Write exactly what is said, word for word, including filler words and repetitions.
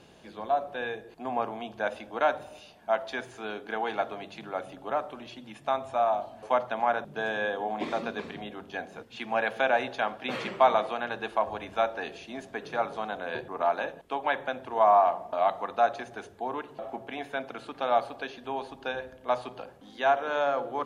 izolate, numărul mic de asigurați, acces greoi la domiciliul asiguratului și distanța foarte mare de o unitate de primiri urgențe. Și mă refer aici în principal la zonele defavorizate și în special zonele rurale, tocmai pentru a acorda aceste sporuri cuprinse între o sută la sută și două sute la sută. Iar